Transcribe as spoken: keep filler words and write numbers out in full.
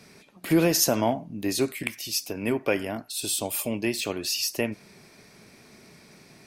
Plus récemment, des occultistes néo-païens se sont fondés sur le système.